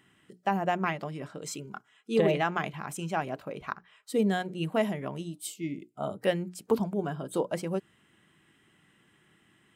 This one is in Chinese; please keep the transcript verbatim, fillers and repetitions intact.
大家在卖的东西的核心嘛，业务也要卖它，行销也要推它，所以呢你会很容易去呃跟不同部门合作，而且会